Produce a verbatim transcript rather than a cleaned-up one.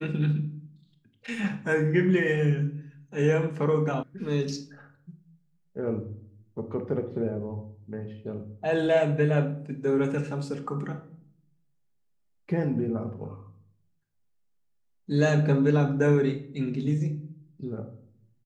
هتجيب لي ايام فاروق جعفر. ماشي. يلا، فكرت لك في لعبة اهو. ماشي يلا. هل لاعب بيلعب في الدوريات الخمسة الكبرى؟ كان بيلعب اه. اللاعب كان بيلعب دوري انجليزي؟ لا.